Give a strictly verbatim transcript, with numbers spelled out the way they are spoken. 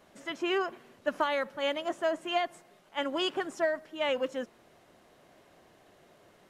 Institute, the Fire Planning Associates, and We Can Serve P A, which is